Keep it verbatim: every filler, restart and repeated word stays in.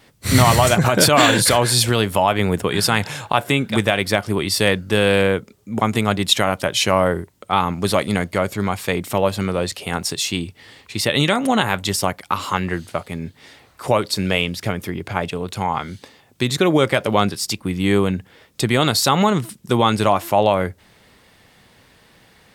No, I like that part. Sorry, I was, I was just really vibing with what you're saying. I think with that, exactly what you said, the one thing I did straight up that show um, was like, you know, go through my feed, follow some of those counts that she she said. And you don't want to have just like a hundred fucking quotes and memes coming through your page all the time. But you just got to work out the ones that stick with you. And to be honest, some of the ones that I follow,